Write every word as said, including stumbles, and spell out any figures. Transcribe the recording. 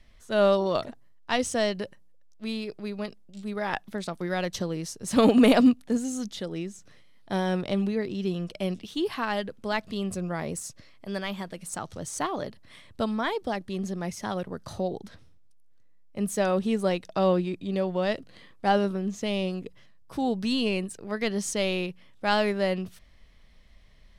So I said, we we went, we were at, first off, we were at a Chili's. So, ma'am, this is a Chili's. Um, and we were eating, and he had black beans and rice, and then I had like a Southwest salad. But my black beans and my salad were cold. And so he's like, oh, you, you know what? Rather than saying cool beans, we're going to say, rather than